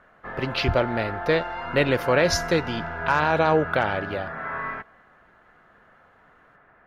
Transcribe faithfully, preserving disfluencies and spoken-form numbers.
principalmente nelle foreste di Araucaria.